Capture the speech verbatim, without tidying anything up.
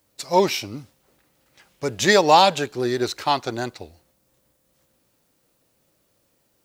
It's ocean, but geologically it is continental.